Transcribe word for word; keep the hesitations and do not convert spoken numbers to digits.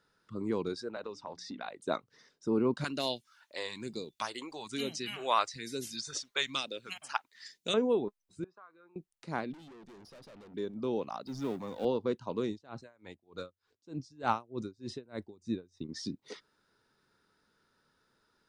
朋友的现在都吵起来这样，所以我就看到诶那个百灵果这个节目啊，前一阵子就是被骂得很惨。然后因为我私下跟凯莉有点小小的联络啦，就是我们偶尔会讨论一下现在美国的政治啊，或者是现在国际的形势。